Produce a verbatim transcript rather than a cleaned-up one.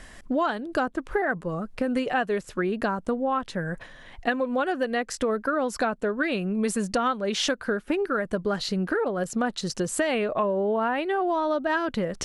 One got the prayer book, and the other three got the water. And when one of the next-door girls got the ring, Missus Donnelly shook her finger at the blushing girl as much as to say, "Oh, I know all about it."